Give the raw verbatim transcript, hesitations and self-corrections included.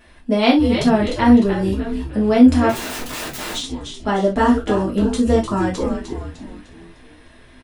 Then he turned angrily and went out by the back door into the garden.